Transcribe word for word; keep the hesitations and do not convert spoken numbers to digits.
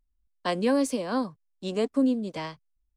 안녕하세요. 이내풍입니다.